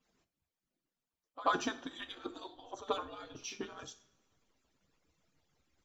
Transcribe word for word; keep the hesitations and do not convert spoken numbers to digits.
а четыре эн эл о вторая часть